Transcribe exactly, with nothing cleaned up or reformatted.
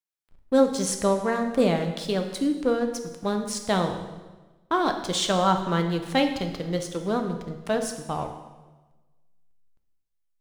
We'll just go round there and kill two birds with one stone. I ought to show off my new phaeton to Mister Wilmington first of all.